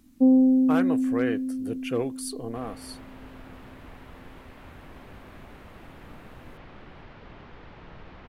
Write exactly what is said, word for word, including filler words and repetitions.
I'm afraid the joke's on us.